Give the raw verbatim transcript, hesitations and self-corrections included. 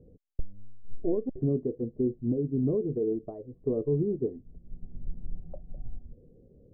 Organizational differences may be motivated by historical reasons.